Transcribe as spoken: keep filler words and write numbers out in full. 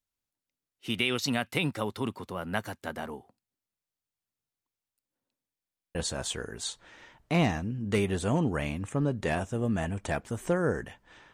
秀吉が天下を取ることはなかっただろう。Predecessors, and date his own reign from the death of Amenhotep the Third.